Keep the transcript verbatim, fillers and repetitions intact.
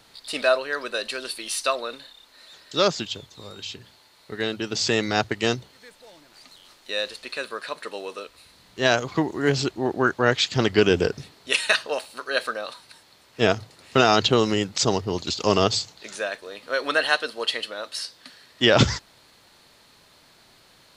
Team battle here with uh, Joseph V. Stalin. Здравствуйте, товарищи. We're gonna do the same map again. Yeah, just because we're comfortable with it. Yeah, we're we're, we're actually kind of good at it. Yeah, well, for, yeah, for now. Yeah, for now until we meet someone who will just own us. Exactly. When that happens, we'll change maps. Yeah.